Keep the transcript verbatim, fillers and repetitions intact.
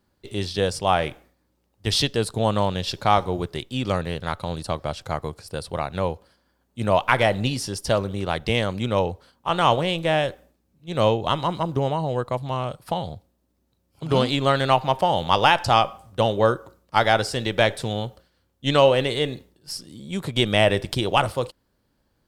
is just like the shit that's going on in Chicago with the e-learning, and I can only talk about Chicago because that's what I know. You know, I got nieces telling me like, damn, you know, oh no, we ain't got, you know, I'm I'm, I'm doing my homework off my phone. I'm doing mm-hmm. e-learning off my phone. My laptop don't work. I got to send it back to them. You know, and, and you could get mad at the kid. Why the fuck?